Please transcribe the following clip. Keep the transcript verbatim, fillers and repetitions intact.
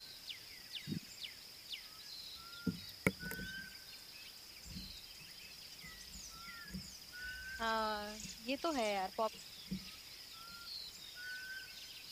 हाँ ये तो है यार, पॉप